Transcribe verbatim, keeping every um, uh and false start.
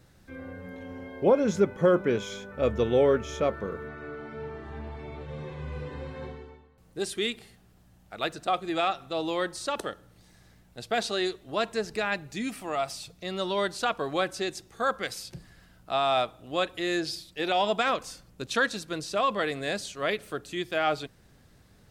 What is the purpose of the Lord's Supper? This week, I'd like to talk with you about the Lord's Supper. Especially, what does God do for us in the Lord's Supper? What's its purpose? Uh, what is it all about? The church has been celebrating this, right, for two thousand.